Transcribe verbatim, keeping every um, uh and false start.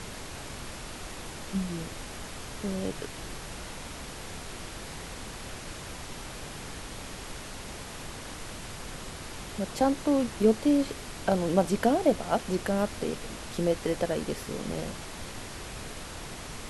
うん。えーと、まあ、ちゃんと予定し、あの、まあ、時間あれば、時間あって決めてたらいいですよね。